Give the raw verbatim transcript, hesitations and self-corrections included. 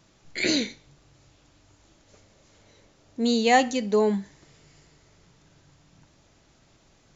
мияги дом